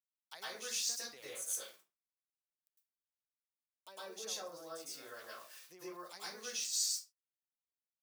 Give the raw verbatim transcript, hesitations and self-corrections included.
Irish step dancing. I wish I was lying to you right now. They were Irish